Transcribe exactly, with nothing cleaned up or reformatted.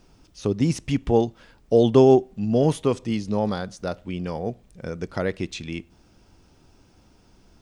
So these people, although most of these nomads that we know, uh, the Karakeçili,